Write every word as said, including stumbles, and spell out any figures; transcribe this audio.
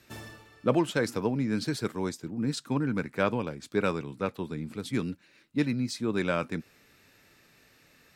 La bolsa estadounidense cerró este lunes con el mercado a la espera de los datos de inflación y el inicio de la temporada.